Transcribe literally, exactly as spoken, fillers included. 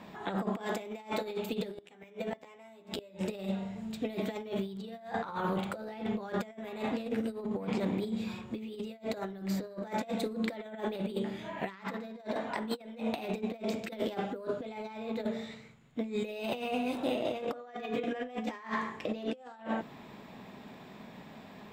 आपको पसंद है तो इस वीडियो के कमेंट में बताना। इसके में वीडियो और उसको गाइड बहुत ज़्यादा मेहनत की क्योंकि वो बहुत लंबी भी वीडियो है, तो हम लोग सुबह से शूट कर रहे हैं, अभी रात होते तो अभी हमने एडिट पे एडिट करके अपलोड पे लगा दिए। तो ले एक और एडिट में जा के देखे और